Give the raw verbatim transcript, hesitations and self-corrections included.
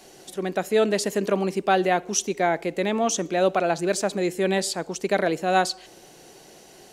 Instrumentación de ese Centro Municipal de Acústica que tenemos, empleado para las diversas mediciones acústicas realizadas